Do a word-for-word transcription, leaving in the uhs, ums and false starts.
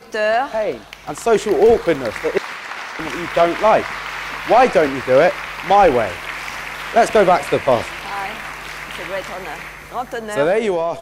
Pain and social awkwardness that is that you don't like. Why don't you do it my way? Let's go back to the past. Hi, it's a great honor. Grand honneur. So there you are.